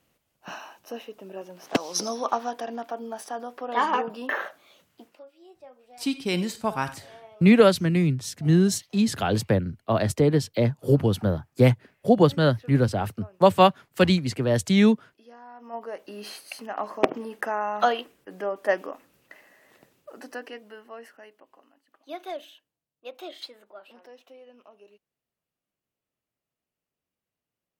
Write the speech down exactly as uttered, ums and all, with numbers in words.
Co się tym razem stało? Znowu awatar napadł na stado po raz tak. drugi? Ti kendes for ret. Nytårsmenuen smides i skraldespanden og erstattes af rugbrødsmadder. Ja, rugbrødsmadder nytårsaften. Hvorfor? Fordi vi skal være stive. Ja mogę iść na ochotnika Oj. do tego. To tak jakby wojska i pokonać go. Ja też. Ja też się zgłaszam. No to jeszcze jeden ogier.